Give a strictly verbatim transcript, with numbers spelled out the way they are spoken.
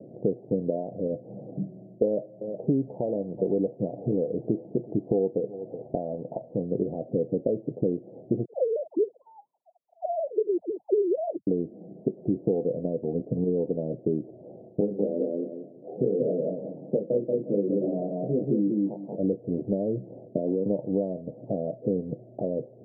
fifteen bit out here. The two columns that we're looking at here is this sixty-four bit um, option that we have here. So basically, this is sixty-four bit enable. We can reorganize these windows here. So basically, uh, as listeners know, uh, will not run uh, in O S